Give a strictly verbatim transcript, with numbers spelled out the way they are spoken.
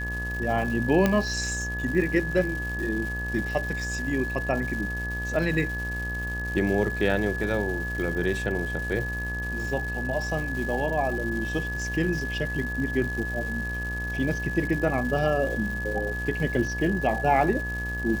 يعني بونص كبير جدا بيتحط في السي في ويتحط على لينكدين. اسالني ليه؟ تيم وورك يعني وكده وكولابوريشن ومش عارف ايه. بالظبط، هم اصلا بيدوروا على السوفت سكيلز بشكل كبير جدا. يعني في ناس كتير جدا عندها التكنيكال سكيلز عندها عاليه